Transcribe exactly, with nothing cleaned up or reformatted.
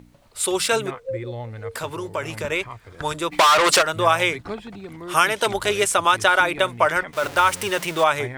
Social ख़बरूं पढ़ी करे मुंहिंजो पारो चढ़ंदो आहे। हाणे त मूंखे इहे समाचार आइटम पढ़णु बर्दाश्त ई न थींदो आहे।